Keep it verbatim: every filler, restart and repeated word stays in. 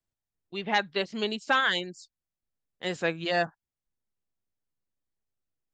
we've had this many signs. And it's like, yeah,